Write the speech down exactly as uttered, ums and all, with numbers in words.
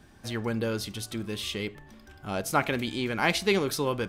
Your windows, you just do this shape. Uh, it's not going to be even. I actually think it looks a little bit